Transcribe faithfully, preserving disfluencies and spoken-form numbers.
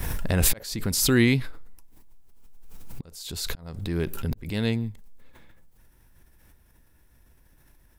And effect sequence three, let's just kind of do it in the beginning.